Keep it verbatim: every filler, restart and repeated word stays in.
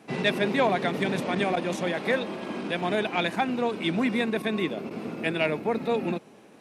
Defendió la canción española Yo soy aquel de Manuel Alejandro y muy bien defendida. En el aeropuerto uno